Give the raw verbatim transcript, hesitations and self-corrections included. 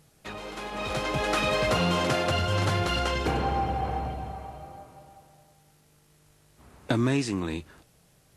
Amazingly,